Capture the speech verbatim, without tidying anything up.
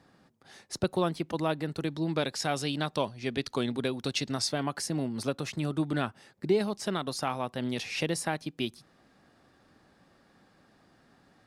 Spekulanti podle agentury Bloomberg sázejí na to, že Bitcoin bude útočit na své maximum z letošního dubna, kdy jeho cena dosáhla téměř šedesát pět